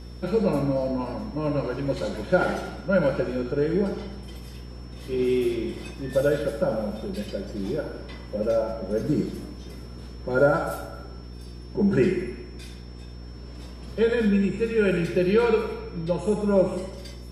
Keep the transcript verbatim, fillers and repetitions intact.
Nosotros no, no, no nos venimos a quejar, no hemos tenido tregua y, y para eso estamos en esta actividad, para rendir, para cumplir. En el Ministerio del Interior nosotros